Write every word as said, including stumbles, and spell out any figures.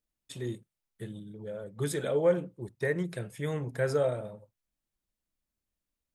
ليه الجزء الاول والتاني كان فيهم كذا